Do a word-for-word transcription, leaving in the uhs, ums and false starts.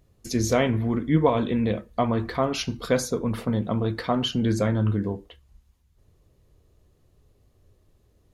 Das Design wurde überall in der amerikanischen Presse und von den amerikanischen Designern gelobt.